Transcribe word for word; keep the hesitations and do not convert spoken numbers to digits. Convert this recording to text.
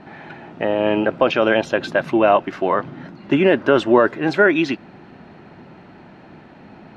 and a bunch of other insects that flew out before. The unit does work, and it's very easy.